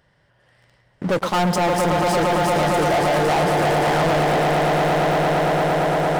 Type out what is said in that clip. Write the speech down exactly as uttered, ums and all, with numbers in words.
the context and the circumstances of our life right now.